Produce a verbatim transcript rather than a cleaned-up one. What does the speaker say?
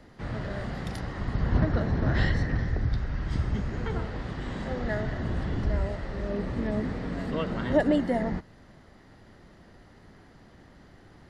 I'll go for it. Oh no. No, no, no. Let me down.